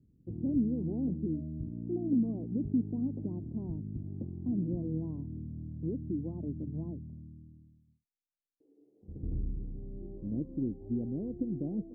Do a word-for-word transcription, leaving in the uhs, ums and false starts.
A ten-year warranty. Learn more at Ritchie Fat dot com and relax. Ritchie Waters and Wright. Next week, the American Bass